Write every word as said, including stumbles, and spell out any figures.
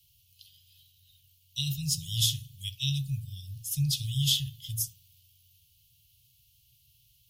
阿方索一世为阿拉贡国僧乔一世之子。